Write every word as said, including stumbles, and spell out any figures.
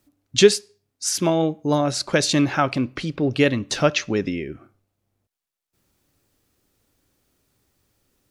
Just small last question. How can people get in touch with you?